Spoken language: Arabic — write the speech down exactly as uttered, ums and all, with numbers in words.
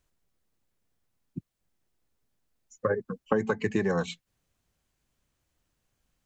فايتك فايتك كتير يا باشا.